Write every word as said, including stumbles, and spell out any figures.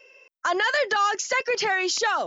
Another dog secretary show.